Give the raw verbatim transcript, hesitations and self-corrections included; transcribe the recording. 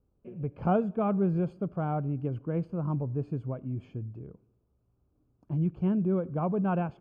because God resists the proud and he gives grace to the humble, this is what you should do. And you can do it. God would not ask